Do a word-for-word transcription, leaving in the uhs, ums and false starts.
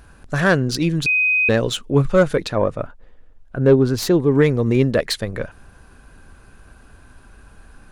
The hands, even to the nails, were perfect, however, and there was a silver ring on the index finger.